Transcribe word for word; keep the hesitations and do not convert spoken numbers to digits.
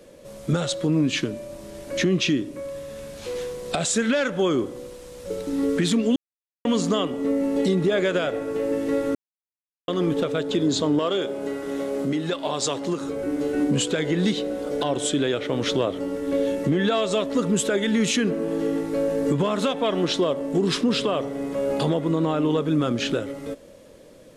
Məhz bunun üçün. Çünki əsrlər boyu bizim ulularımızdan indiyə qədər mütəfəkkir insanları milli azadlıq, müstəqillik arzusu ilə yaşamışlar. Milli azadlıq, müstəqillik üçün mübarizə aparmışlar, vuruşmuşlar. Amma buna nail ola bilməmişlər.